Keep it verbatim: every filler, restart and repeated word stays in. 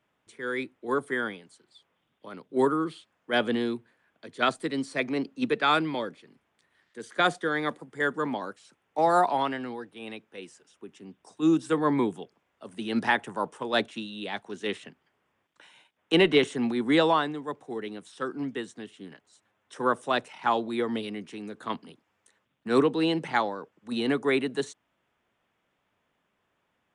or variances on orders, revenue, adjusted and segment EBITDA and margin discussed during our prepared remarks are on an organic basis, which includes the removal of the impact of our Prolec G E acquisition. In addition, we realigned the reporting of certain business units to reflect how we are managing the company. Notably in Power, we integrated the